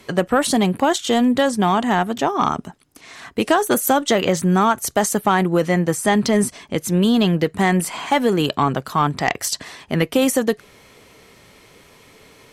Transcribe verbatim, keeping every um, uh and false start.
the person in question does not have a job. Because the subject is not specified within the sentence, its meaning depends heavily on the context. In the case of the